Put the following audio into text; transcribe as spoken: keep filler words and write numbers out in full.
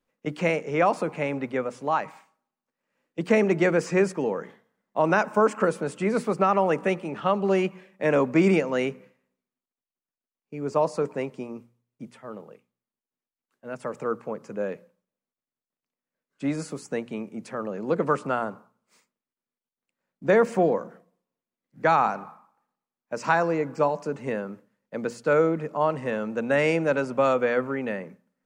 He came, he also came to give us life. He came to give us his glory. On that first Christmas, Jesus was not only thinking humbly and obediently, he was also thinking eternally. And that's our third point today. Jesus was thinking eternally. Look at verse nine. Therefore, God has highly exalted him and bestowed on him the name that is above every name,